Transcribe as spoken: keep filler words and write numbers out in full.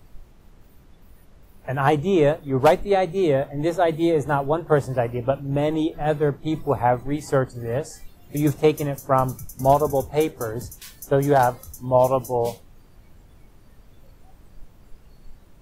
an idea, you write the idea, and this idea is not one person's idea, but many other people have researched this. So you've taken it from multiple papers, so you have multiple